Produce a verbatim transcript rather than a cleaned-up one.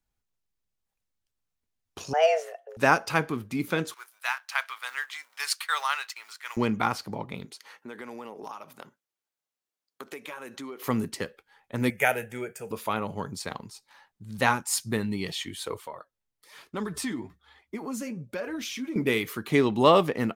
plays that type of defense with that type of energy, this Carolina team is going to win basketball games, and they're going to win a lot of them. But they got to do it from the tip, and they got to do it till the final horn sounds. That's been the issue so far. Number two, it was a better shooting day for Caleb Love and